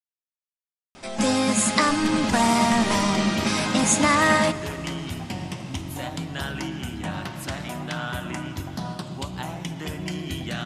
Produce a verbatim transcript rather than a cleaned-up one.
This umbrella is not